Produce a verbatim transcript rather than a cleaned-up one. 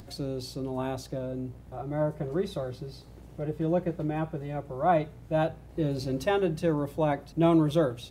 Texas and Alaska and uh, American resources. But if you look at the map in the upper right, that is intended to reflect known reserves.